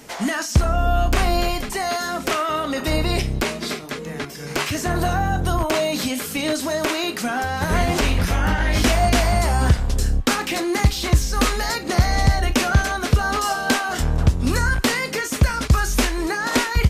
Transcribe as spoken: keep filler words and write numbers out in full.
Now slow it down for me, baby. Slow it down, girl. Cause I love the way it feels when we grind. When we grind, yeah. Our connection's so magnetic on the floor. Nothing can stop us tonight.